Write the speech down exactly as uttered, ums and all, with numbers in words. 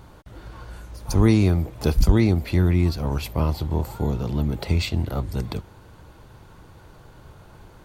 Three, the three impurities are responsible for the limitation of the